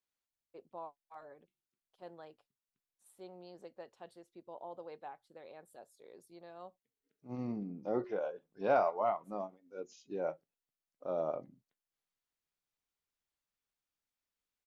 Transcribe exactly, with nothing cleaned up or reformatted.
bard can like sing music that touches people all the way back to their ancestors, you know? Mm, okay. Yeah, wow. No, I mean that's yeah. Um